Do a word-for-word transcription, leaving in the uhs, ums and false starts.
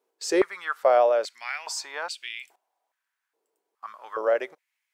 saving your file as MilesCSV. I'm overwriting